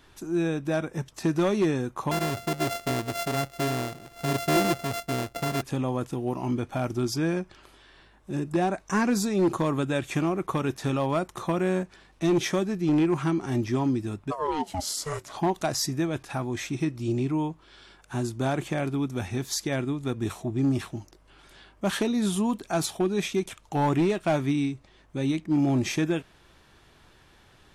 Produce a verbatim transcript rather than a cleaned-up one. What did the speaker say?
در ابتدای کار خودش به صورت حرفه‌ای می‌خواسته کار تلاوت قرآن بپردازه، در عرض این کار و در کنار کار تلاوت کار انشاد دینی رو هم انجام میداد. صدها قصیده و تواشیح دینی رو از بر کرده بود و حفظ کرده بود و به خوبی میخوند و خیلی زود از خودش یک قاری قوی و یک منشد